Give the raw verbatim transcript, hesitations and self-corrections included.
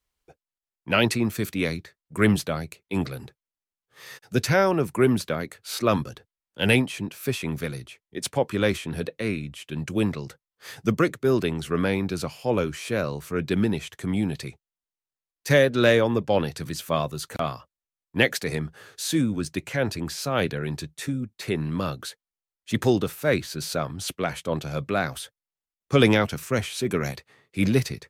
nineteen fifty-eight, Grimsdyke, England. The town of Grimsdyke slumbered, an ancient fishing village. Its population had aged and dwindled. The brick buildings remained as a hollow shell for a diminished community. Ted lay on the bonnet of his father's car. Next to him, Sue was decanting cider into two tin mugs. She pulled a face as some splashed onto her blouse. Pulling out a fresh cigarette, he lit it